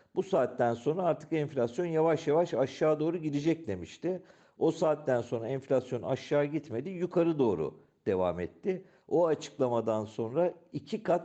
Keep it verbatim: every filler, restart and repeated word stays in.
Bu saatten sonra artık enflasyon yavaş yavaş aşağı doğru gidecek demişti. O saatten sonra enflasyon aşağı gitmedi, yukarı doğru devam etti. O açıklamadan sonra iki kat